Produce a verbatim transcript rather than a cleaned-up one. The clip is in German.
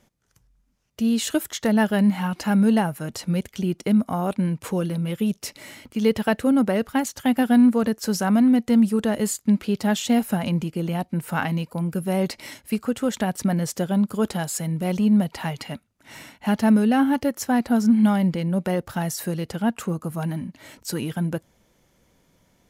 Die Schriftstellerin Herta Müller wird Mitglied im Orden Pour le Mérite. Die Literaturnobelpreisträgerin wurde zusammen mit dem Judaisten Peter Schäfer in die Gelehrtenvereinigung gewählt, wie Kulturstaatsministerin Grütters in Berlin mitteilte. Herta Müller hatte zweitausendneun den Nobelpreis für Literatur gewonnen. Zu ihren Be